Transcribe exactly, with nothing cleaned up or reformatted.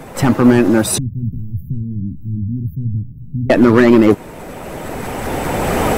temperament and they're super docile and, and beautiful, but you get in the ring and they